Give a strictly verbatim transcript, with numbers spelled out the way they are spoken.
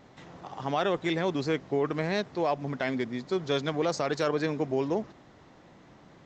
हमारे वकील हैं वो दूसरे कोर्ट में हैं, तो आप हमें टाइम दे दीजिए। तो जज ने बोला साढ़े चार बजे उनको बोल दो।